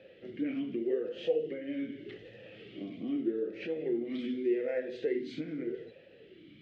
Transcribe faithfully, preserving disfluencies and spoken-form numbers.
down to where it's so bad uh, under Schumer running the United States Senate.